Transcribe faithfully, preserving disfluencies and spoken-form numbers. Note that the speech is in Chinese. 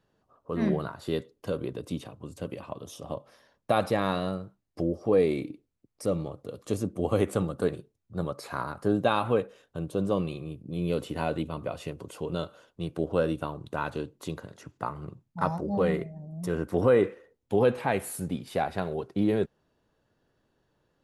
或者我哪些特别的技巧不是特别好的时候，嗯、大家不会这么的，就是不会这么对你那么差，就是大家会很尊重你，你你有其他的地方表现不错，那你不会的地方，我们大家就尽可能去帮你，他、啊、不会就是不会不会太私底下，像我因为。